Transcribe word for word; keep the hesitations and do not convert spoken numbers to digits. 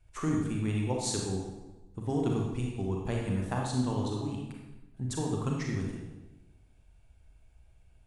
proved he really was civil. The vaudeville people would pay him a thousand dollars a week and tour the country with him.